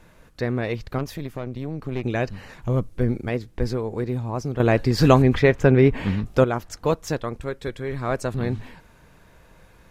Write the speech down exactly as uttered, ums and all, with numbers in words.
Da haben wir echt ganz viele, vor allem die jungen Kollegen, Leute, aber bei, bei so alten Hasen oder Leute, die so lange im Geschäft sind wie ich, mhm. da läuft es Gott sei Dank, toll, toll, toll, hau jetzt auf neuen.